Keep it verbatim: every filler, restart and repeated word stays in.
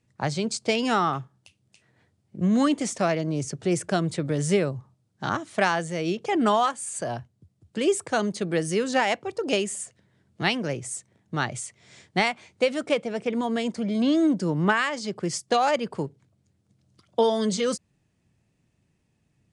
A gente tem, ó, muita história nisso. Please come to Brazil. A frase aí que é nossa. Please come to Brazil já é português, não é inglês. Mas, né? Teve o quê? Teve aquele momento lindo, mágico, histórico, onde os